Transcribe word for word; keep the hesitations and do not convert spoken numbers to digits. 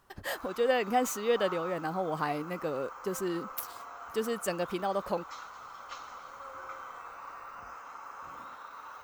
我觉得你看十月的留言，然后我还那个就是就是整个频道都空。